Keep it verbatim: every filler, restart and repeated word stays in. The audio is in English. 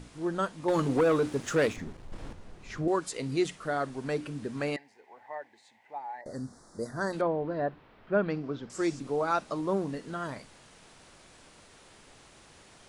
were not going well at the Treasury. Schwartz and his crowd were making demands that were hard to supply, and behind all that, Fleming was afraid to go out alone at night.